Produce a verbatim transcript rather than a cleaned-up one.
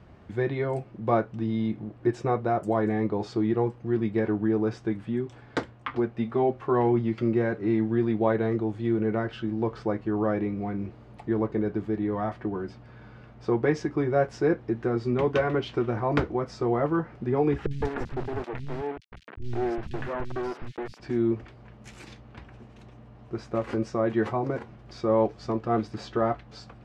video, but the it's not that wide angle, so you don't really get a realistic view. With the GoPro, you can get a really wide angle view, and it actually looks like you're riding when you're looking at the video afterwards. So basically that's it. It does no damage to the helmet whatsoever. The only thing is to the stuff inside your helmet. So sometimes the straps